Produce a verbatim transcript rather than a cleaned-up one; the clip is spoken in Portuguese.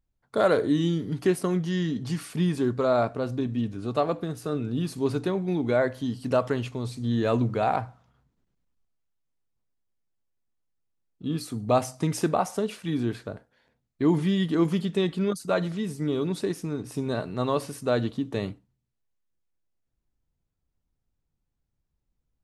Cara, e em questão de, de freezer para as bebidas, eu tava pensando nisso. Você tem algum lugar que, que dá pra gente conseguir alugar? Isso, bas- tem que ser bastante freezers, cara. Eu vi, eu vi que tem aqui numa cidade vizinha. Eu não sei se, na, se na, na nossa cidade aqui tem.